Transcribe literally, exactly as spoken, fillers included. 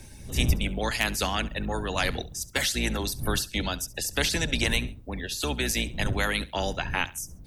to be more hands-on and more reliable, especially in those first few months, especially in the beginning when you're so busy and wearing all the hats.